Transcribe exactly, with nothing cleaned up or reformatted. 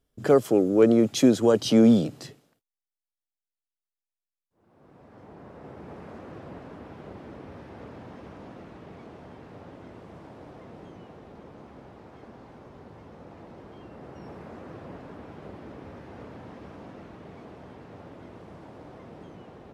Careful when you choose what you eat.